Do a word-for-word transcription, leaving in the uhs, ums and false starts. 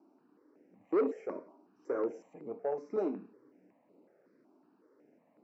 This shop sells Singapore Sling.